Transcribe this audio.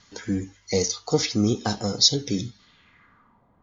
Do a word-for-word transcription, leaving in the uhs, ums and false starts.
plus être confiné à un seul pays.